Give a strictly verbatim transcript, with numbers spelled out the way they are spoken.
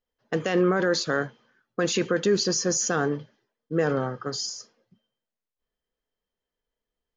and then murders her when she produces his son, Meleagros.